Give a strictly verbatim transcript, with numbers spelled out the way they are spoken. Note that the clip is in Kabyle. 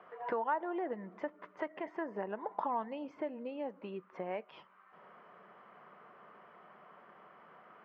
Tuɣal ula d nettat tettak-as azal meqqren i yisallen i as-d-yettak.